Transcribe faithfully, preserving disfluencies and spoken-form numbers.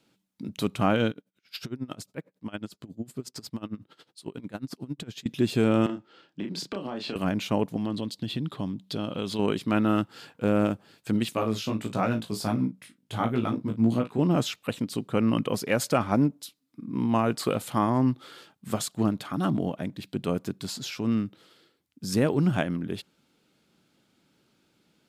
ein total schönen Aspekt meines Berufes, dass man so in ganz unterschiedliche Lebensbereiche reinschaut, wo man sonst nicht hinkommt. Ja, also ich meine, äh, für mich war das schon total interessant, tagelang mit Murat Kurnaz sprechen zu können und aus erster Hand mal zu erfahren, was Guantanamo eigentlich bedeutet. Das ist schon sehr unheimlich.